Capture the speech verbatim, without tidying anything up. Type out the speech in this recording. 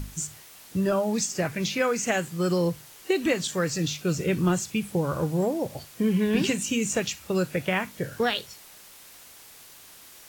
knows stuff, and she always has little tidbits for us, and she goes, it must be for a role, mm-hmm. because he's such a prolific actor. Right.